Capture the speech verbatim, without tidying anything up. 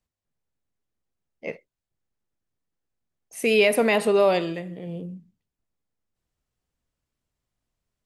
Eh, Sí, eso me ayudó el, el-